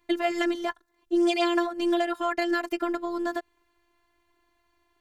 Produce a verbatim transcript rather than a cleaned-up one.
വെള്ളമില്ല. ഇങ്ങനെയാണോ നിങ്ങളൊരു ഹോട്ടൽ നടത്തിക്കൊണ്ടു പോകുന്നത്?